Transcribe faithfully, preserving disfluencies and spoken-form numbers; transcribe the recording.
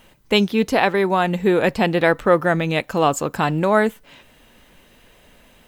Thank you to everyone who attended our programming at Colossal Con North.